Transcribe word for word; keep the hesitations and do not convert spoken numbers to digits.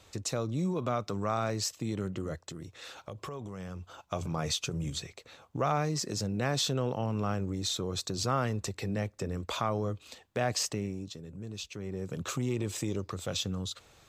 to tell you about the Rise Theater Directory, a program of Maestro Music. Rise is a national online resource designed to connect and empower backstage and administrative and creative theater professionals